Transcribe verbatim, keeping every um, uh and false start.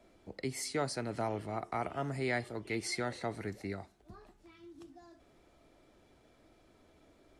Eisoes yn y ddalfa ar amheuaeth o geisio llofruddio.